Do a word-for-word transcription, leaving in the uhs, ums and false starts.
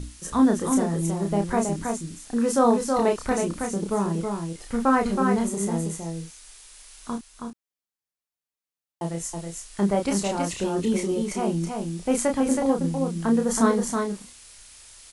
honour the ceremony with their presence, and resolved to make presents to the bride, to provide her with necessaries. Service, and their discharge being easily obtained, they set up an organ under the sign of